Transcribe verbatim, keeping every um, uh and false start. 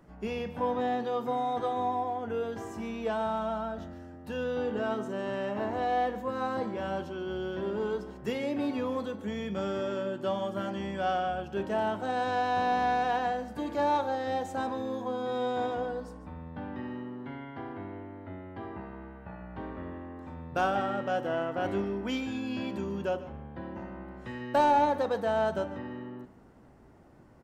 et promènent au vent dans le sillage de leurs ailes voyageuses des millions de plumes dans un nuage de caresses, de caresses amoureuses. Ba ba da va do we do da ba da ba da da.